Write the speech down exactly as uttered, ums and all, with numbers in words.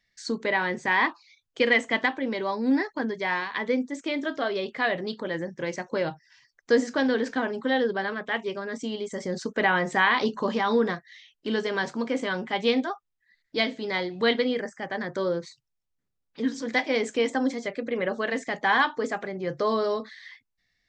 súper avanzada que rescata primero a una cuando ya adentro es que dentro todavía hay cavernícolas dentro de esa cueva. Entonces cuando los cavernícolas los van a matar, llega una civilización súper avanzada y coge a una y los demás como que se van cayendo y al final vuelven y rescatan a todos. Y resulta que es que esta muchacha que primero fue rescatada, pues aprendió todo,